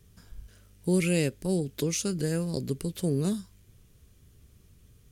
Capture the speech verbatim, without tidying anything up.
Hun repa Ottors det hun hadde på tunga.